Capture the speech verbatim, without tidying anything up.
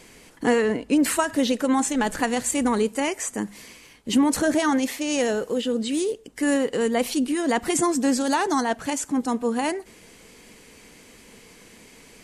Euh, une fois que j'ai commencé ma traversée dans les textes, je montrerai en effet euh, aujourd'hui que euh, la figure, la présence de Zola dans la presse contemporaine